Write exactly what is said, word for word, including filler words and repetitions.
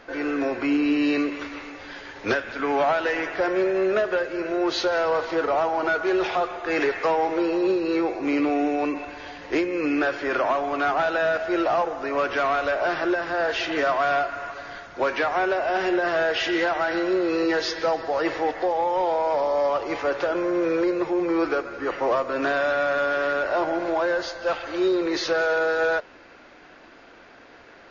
المبين نتلو عليك من نبأ موسى وفرعون بالحق لقوم يؤمنون إن فرعون علا في الأرض وجعل أهلها شيعا وجعل أهلها شيعا يستضعف طائفة منهم يذبح أبناءهم ويستحيي نساءهم